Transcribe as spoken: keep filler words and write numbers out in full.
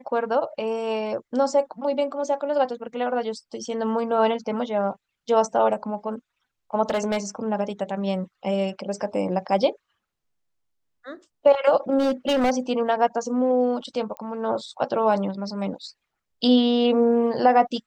acuerdo. Eh, no sé muy bien cómo sea con los gatos, porque la verdad yo estoy siendo muy nueva en el tema. Yo, yo hasta ahora como con como tres meses con una gatita también eh, que rescaté en la calle. ¿Mm? Pero mi prima sí tiene una gata hace mucho tiempo, como unos cuatro años más o menos. Y mm, la gatica